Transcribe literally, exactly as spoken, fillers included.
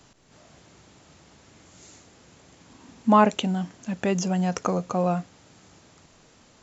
маркина опять звонят колокола